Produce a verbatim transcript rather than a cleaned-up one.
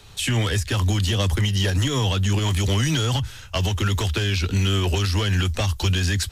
Escargot d'hier après-midi à Niort a duré environ une heure avant que le cortège ne rejoigne le parc des Expos.